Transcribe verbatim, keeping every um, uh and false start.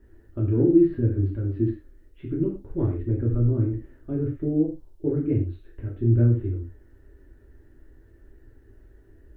Under all these circumstances, she could not quite make up her mind either for or against Captain Bellfield.